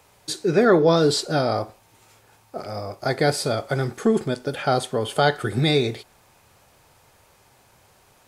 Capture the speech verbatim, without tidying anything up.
There was, uh, uh, I guess, uh, an improvement that Hasbro's factory made.